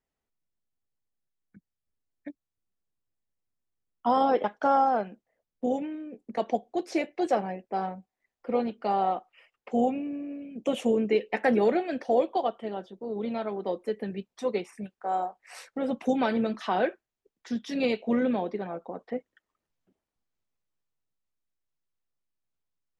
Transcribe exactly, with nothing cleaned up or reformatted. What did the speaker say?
아 약간 봄 그러니까 벚꽃이 예쁘잖아 일단. 그러니까 봄도 좋은데 약간 여름은 더울 것 같아 가지고 우리나라보다 어쨌든 위쪽에 있으니까. 그래서 봄 아니면 가을? 둘 중에 고르면 어디가 나을 것 같아?